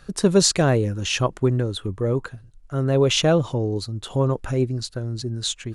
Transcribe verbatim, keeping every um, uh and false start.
To Vizcaya, the shop windows were broken, and there were shell holes and torn up paving stones in the street.